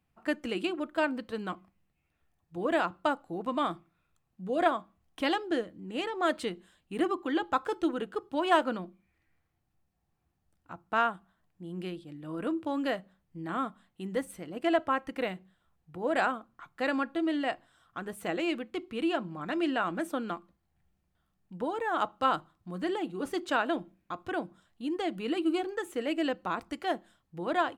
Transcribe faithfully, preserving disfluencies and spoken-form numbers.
பக்கத்திலேயே உட்கார்ந்துட்டு இருந்தான். போரா அப்பா கோபமா, போரா கிளம்பு, நேரமாச்சு, இரவுக்குள்ள பக்கத்து ஊருக்கு போயாகணும். அப்பா நீங்க எல்லோரும் போங்க, நான் இந்த சிலைகளை பாத்துக்கிறேன். போரா அக்கறை மட்டும் இல்ல, அந்த சிலையை விட்டு பிரிய மனம் இல்லாம சொன்னான். போரா அப்பா முதல்ல யோசிச்சாலும் அப்புறம் இந்த விலையுயர்ந்த சிலைகளை பார்த்துக்க போரா